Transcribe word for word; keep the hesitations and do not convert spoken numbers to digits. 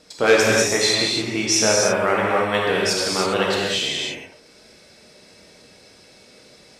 Suppose this H T T P server running on Windows to my Linux machine.